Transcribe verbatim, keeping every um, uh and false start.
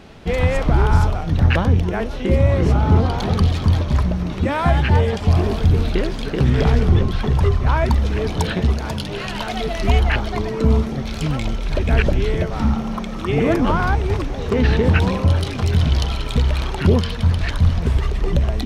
Yes, yes.